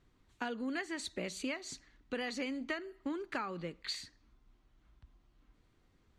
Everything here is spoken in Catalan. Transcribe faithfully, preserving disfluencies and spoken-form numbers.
Algunes espècies presenten un càudex.